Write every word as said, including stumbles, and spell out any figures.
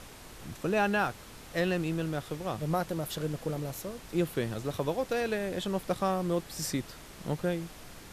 מפעלי ענק, אין להם אימייל מהחברה. ומה אתם מאפשרים לכולם לעשות? יפה, אז לחברות האלה יש לנו הבטחה מאוד בסיסית, אוקיי?